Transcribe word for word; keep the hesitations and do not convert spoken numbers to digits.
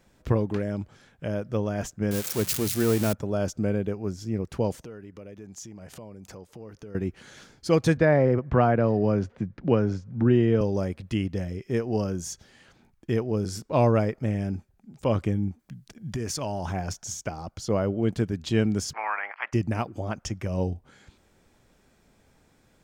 program at the last minute, which was really not the last minute. It was, you know, twelve thirty, but I didn't see my phone until four thirty. So today, Bridal was the, was real like D-Day. It was, it was all right, man. Fucking, this all has to stop. So I went to the gym this morning. I did not want to go.